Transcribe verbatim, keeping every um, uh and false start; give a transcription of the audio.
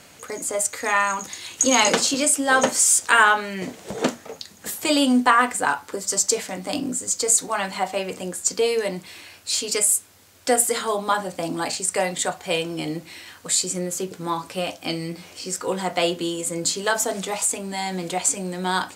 princess crown. You know, she just loves um, filling bags up with just different things. It's just one of her favourite things to do, and she just does the whole mother thing, like she's going shopping and or she's in the supermarket and she's got all her babies and she loves undressing them and dressing them up.